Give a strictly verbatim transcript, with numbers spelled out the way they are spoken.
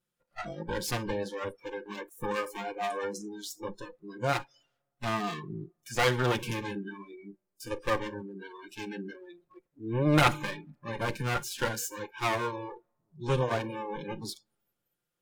Uh, there are some days where I've put in like four or five hours and just looked up and like, ah. Because um, I really came in knowing, to the program I'm in now, I came in knowing like nothing. Like, I cannot stress like how little I know, and it was